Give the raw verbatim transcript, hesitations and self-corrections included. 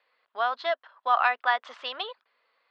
Well, Jip, what art glad to see me?